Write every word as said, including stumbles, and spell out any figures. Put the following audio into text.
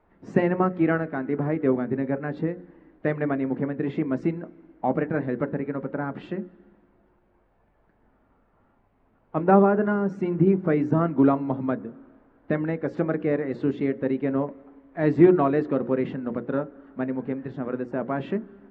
સેનમાં કિરણ કાંતિભાઈ તેઓ ગાંધીનગરના છે. તેમણે માનનીય મુખ્યમંત્રી શ્રી મશીન ઓપરેટર હેલ્પર તરીકેનો પત્ર આપશે. અમદાવાદના સિંધી ફૈઝાન ગુલામ મોહમ્મદ તેમણે કસ્ટમર કેર એસોસિએટ તરીકેનો એઝ્યુર નોલેજ કોર્પોરેશનનો પત્ર માનનીય મુખ્યમંત્રી શ્રી વરદસ્તે અપાશે.